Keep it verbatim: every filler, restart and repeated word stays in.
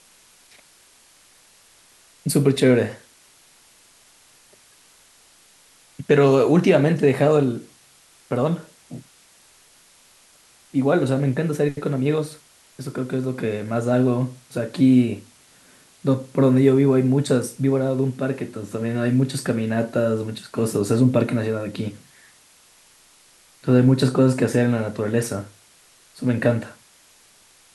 Súper chévere. Pero últimamente he dejado el... Perdón. Igual, o sea, me encanta salir con amigos. Eso creo que es lo que más hago. O sea, aquí do- por donde yo vivo hay muchas, vivo al lado de un parque, entonces también hay muchas caminatas, muchas cosas. O sea, es un parque nacional aquí. Entonces hay muchas cosas que hacer en la naturaleza. Eso me encanta.